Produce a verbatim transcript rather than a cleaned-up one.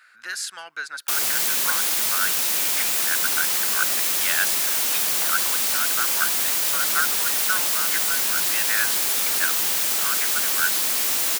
This small business podcast is brought to you by Changing Advertising and Marketing. Yes, not going to talk about marketing, but we're going to talk about business, and as you can tell, talking like a virgin.